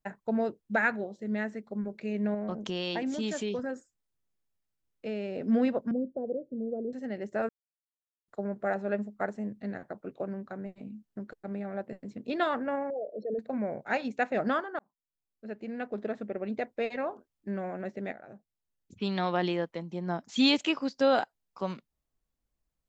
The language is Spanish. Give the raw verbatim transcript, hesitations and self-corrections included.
como vago, se me hace como que Ok, no, hay sí, muchas sí. cosas eh, muy, muy padres y muy valiosas en el estado como para solo enfocarse en, en Acapulco, nunca me, nunca me llamó la atención. Y no, no, o sea, no es como, ay, está feo. No, no, no. O sea, tiene una cultura súper bonita, pero no, no es de mi agrado. Sí, no, válido, te entiendo. Sí, es que justo com-